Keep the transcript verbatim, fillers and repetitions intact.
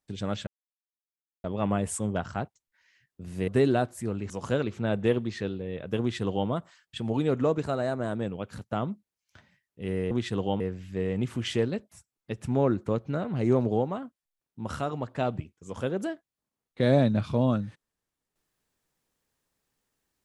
של שנה שעברה, מאי עשרים ואחת, ודה לאציו, זוכר, לפני הדרבי של, הדרבי של רומא, שמוריני עוד לא בכלל היה מאמן, הוא רק חתם, הדרבי של רומא, וניפו שלט, אתמול טוטנהאם, היום רומא, מחר מכבי. אתה זוכר את זה? כן, נכון.